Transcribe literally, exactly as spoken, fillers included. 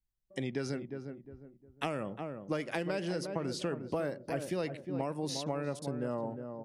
and he doesn't, he doesn't, he doesn't, I don't know, I don't know. Like, I imagine that's part of the story, but I feel like Marvel's smart enough to know